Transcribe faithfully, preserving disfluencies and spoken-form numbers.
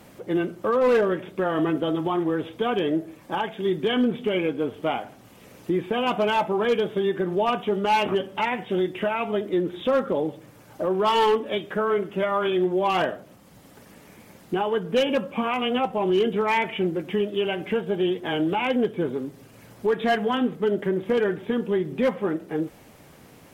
in an earlier experiment than the one we're studying, actually demonstrated this fact. He set up an apparatus so you could watch a magnet actually traveling in circles around a current-carrying wire. Now, with data piling up on the interaction between electricity and magnetism, which had once been considered simply different and